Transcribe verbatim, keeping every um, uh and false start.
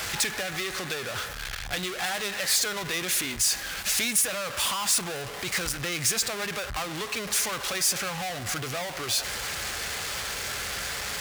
You took that vehicle data and you added external data feeds, feeds that are possible because they exist already but are looking for a place for a home for developers.